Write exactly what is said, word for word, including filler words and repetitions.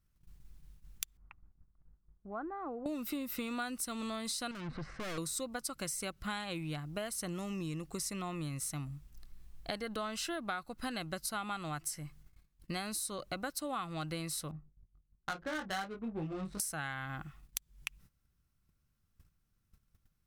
Wɔn a wɔwɔ mfimfini mantam no nhyɛ no nso sɛ osuo bɛtɔ kɛseɛ paa awia bɛyɛ sɛ nnɔm mmienu kɔsi nnɔm mmiɛnsa mu. Ɛde dɔnhwere baako pɛ na ɛbɛtɔ ama no ate, nanso ɛbɛtɔ wɔ ahoɔden so. Agradaa bɛbobɔ mu nso saa.